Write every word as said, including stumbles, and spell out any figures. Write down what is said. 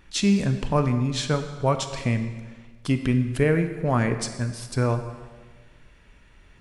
Chi and Polynesia watched him, keeping very quiet and still.